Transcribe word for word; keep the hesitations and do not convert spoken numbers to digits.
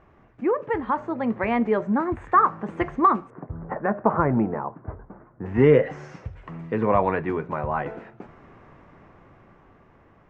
You've been hustling brand deals non-stop for six months. That's behind me now. This is what I want to do with my life.